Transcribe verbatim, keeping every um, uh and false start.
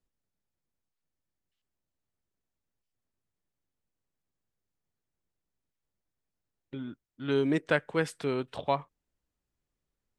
Le, le MetaQuest euh, trois.